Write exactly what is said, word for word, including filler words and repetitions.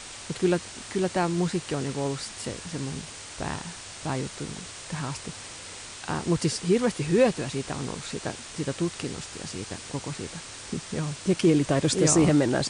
Mutta kyllä, kyllä tämä musiikki on niinku ollut se, se mun pää, pääjuttu tähän asti. Äh, Mutta siis hirveästi hyötyä siitä on ollut siitä, siitä tutkinnosta ja siitä koko siitä. Joo, ja kielitaidosta ja siihen mennään